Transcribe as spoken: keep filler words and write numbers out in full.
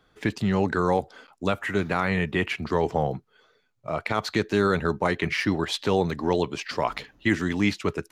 fifteen-year-old girl, left her to die in a ditch, and drove home. Uh, cops get there, and her bike and shoe were still in the grill of his truck. He was released with a